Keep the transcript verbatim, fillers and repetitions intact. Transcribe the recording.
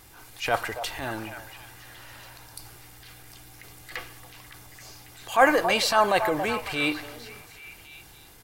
chapter ten. Part of it may sound like a repeat,